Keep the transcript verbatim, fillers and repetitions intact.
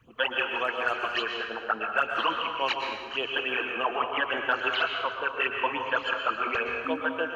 będzie z uwagi na to, że jest jeden kandydat. Drugi konflikt, jeżeli jest znowu jeden kandydat, to wtedy komisja przekazuje kompetencje.